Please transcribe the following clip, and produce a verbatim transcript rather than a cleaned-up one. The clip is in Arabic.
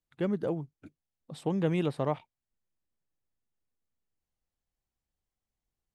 جامد قوي. اسوان جميله صراحه.